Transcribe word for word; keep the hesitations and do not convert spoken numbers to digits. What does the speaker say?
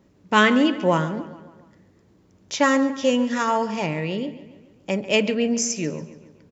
Bani Buang, Chan Keng Howe Harry, and Edwin Siew.